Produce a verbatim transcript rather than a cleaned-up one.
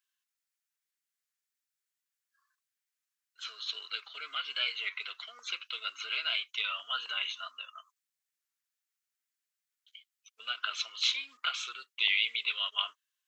そうそう。で、これマジ大事やけど、コンセプトがずれないっていうのはマジ大事なんだよな。なんかその進化するっていう意味では、まあ、